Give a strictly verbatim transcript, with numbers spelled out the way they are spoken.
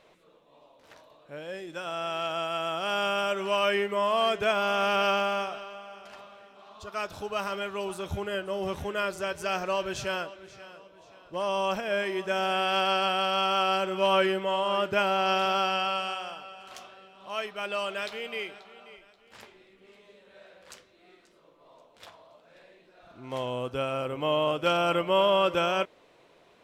حیدر وای مادر، چقدر خوبه همه روزه خونه نوح خونه حضرت زهرا بشن. وا حیدر وای مادر، آی بلا نبینی مادر مادر مادر.